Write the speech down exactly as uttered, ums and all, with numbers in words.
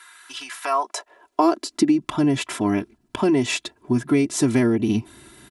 he felt, ought to be punished for it, punished with great severity.